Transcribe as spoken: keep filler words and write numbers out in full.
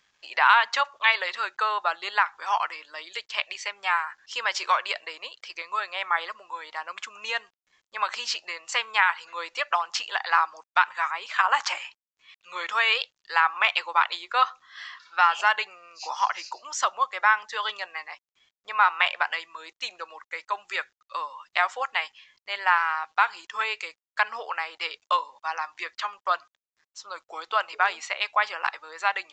Chị đã chốc ngay lấy thời cơ và liên lạc với họ để lấy lịch hẹn đi xem nhà. Khi mà chị gọi điện đến ý, thì cái người nghe máy là một người đàn ông trung niên. Nhưng mà khi chị đến xem nhà thì người tiếp đón chị lại là một bạn gái khá là trẻ. Người thuê ý, là mẹ của bạn ý cơ. Và gia đình của họ thì cũng sống ở cái bang Thüringen này này. Nhưng mà mẹ bạn ấy mới tìm được một cái công việc ở Erfurt này, nên là bác ý thuê cái căn hộ này để ở và làm việc trong tuần. Xong rồi cuối tuần thì bác ý sẽ quay trở lại với gia đình